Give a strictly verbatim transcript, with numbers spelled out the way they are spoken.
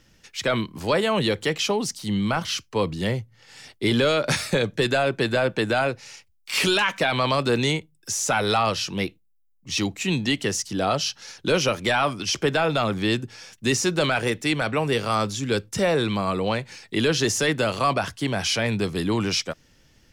Je suis comme, voyons, il y a quelque chose qui marche pas bien. Et là, pédale, pédale, pédale, clac, à un moment donné, ça lâche. Mais j'ai aucune idée qu'est-ce qui lâche. Là, je regarde, je pédale dans le vide, décide de m'arrêter. Ma blonde est rendue là, tellement loin. Et là, j'essaie de rembarquer ma chaîne de vélo. Là, je suis comme...